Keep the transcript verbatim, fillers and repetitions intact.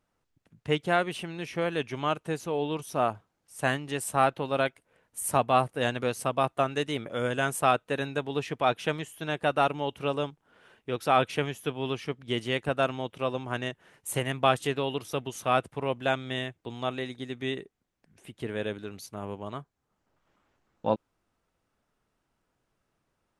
Peki abi şimdi şöyle cumartesi olursa sence saat olarak sabah yani böyle sabahtan dediğim öğlen saatlerinde buluşup akşam üstüne kadar mı oturalım? Yoksa akşamüstü buluşup geceye kadar mı oturalım? Hani senin bahçede olursa bu saat problem mi? Bunlarla ilgili bir fikir verebilir misin abi bana?